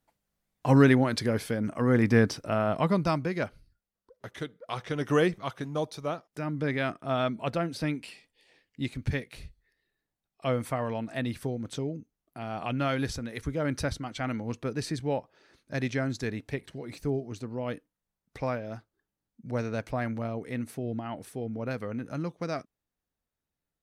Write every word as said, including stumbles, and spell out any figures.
I really wanted to go Finn. I really did. Uh, I've gone Dan Biggar. I could, I can agree. I can nod to that. Dan Biggar. Um, I don't think you can pick Owen Farrell on any form at all. Uh, I know, listen, if we go in test match animals, but this is what Eddie Jones did. He picked what he thought was the right player, whether they're playing well, in form, out of form, whatever. And, and look where that